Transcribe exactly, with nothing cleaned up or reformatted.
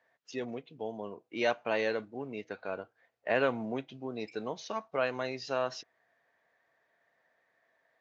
Sim, é muito bom, mano. E a praia era bonita, cara. Era muito bonita. Não só a praia, mas a